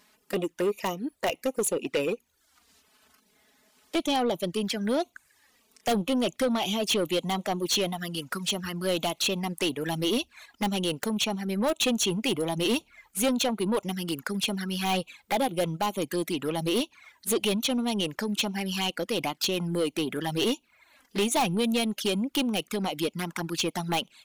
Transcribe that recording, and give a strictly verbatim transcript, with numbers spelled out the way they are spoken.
cần được tới khám tại các cơ sở y tế. Tiếp theo là phần tin trong nước. Tổng kim ngạch thương mại hai chiều Việt Nam Campuchia năm hai nghìn không trăm hai mươi đạt trên năm tỷ đô la Mỹ, năm hai nghìn không trăm hai mươi mốt trên chín tỷ đô la Mỹ. Riêng trong quý một năm hai nghìn không trăm hai mươi hai đã đạt gần ba phẩy bốn tỷ đô la Mỹ. Dự kiến trong năm hai nghìn không trăm hai mươi hai có thể đạt trên mười tỷ đô la Mỹ. Lý giải nguyên nhân khiến kim ngạch thương mại Việt Nam Campuchia tăng mạnh